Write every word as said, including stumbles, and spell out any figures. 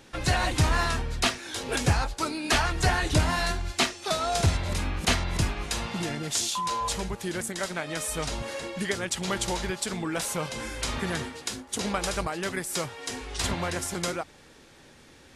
남자야, 난 나쁜 남자야. 미안해 씨, 처음부터 이럴 생각은 아니었어. 네가 날 정말 좋아하게 될 줄은 몰랐어. 그냥 조금 만나다 말려 그랬어. 정말이었어. 너를